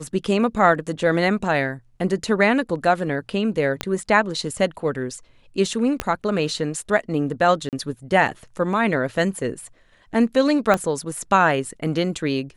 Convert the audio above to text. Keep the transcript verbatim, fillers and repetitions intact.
became a part of the German Empire, and a tyrannical governor came there to establish his headquarters, issuing proclamations threatening the Belgians with death for minor offenses, and filling Brussels with spies and intrigue.